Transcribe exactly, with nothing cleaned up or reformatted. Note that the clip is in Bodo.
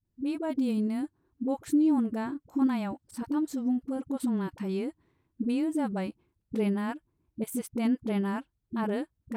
बेबादियैनो बक्सनि अनगा खनायाव साथाम सुबुंफोर गसंना थायो, बेयो जाबाय ट्रेनार, एसिस्टेन्ट ट्रेनार आरो गाइड।